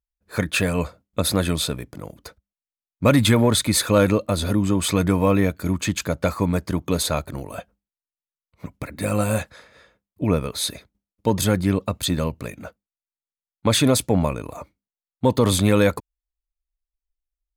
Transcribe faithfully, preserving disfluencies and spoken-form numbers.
Chrčel a snažil se vypnout. Buddy Javorsky schlédl a s hrůzou sledoval, jak ručička tachometru klesá k nule. No prdele, ulevil si. Podřadil a přidal plyn. Mašina zpomalila. Motor zněl jako